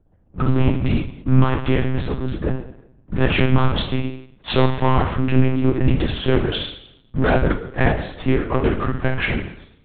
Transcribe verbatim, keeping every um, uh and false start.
Believe me, my dear Miss Elizabeth, that your modesty, so far from doing you any disservice, rather adds to your other perfections.